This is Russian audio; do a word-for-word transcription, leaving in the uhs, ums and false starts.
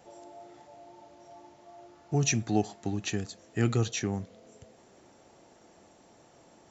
очень плохо получать и огорчен